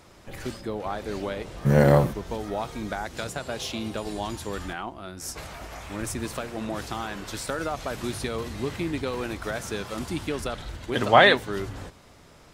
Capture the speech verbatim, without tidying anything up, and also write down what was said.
It could go either way. Yeah. Bwipo walking back, does have that Sheen double longsword now. As we're going to see this fight one more time. Just started off by Busio looking to go in aggressive. Umti heals up with and the Wyatt fruit.